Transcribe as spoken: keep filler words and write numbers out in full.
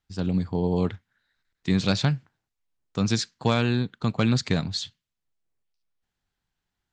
Pues a lo mejor tienes razón. Entonces, ¿cuál, con cuál nos quedamos?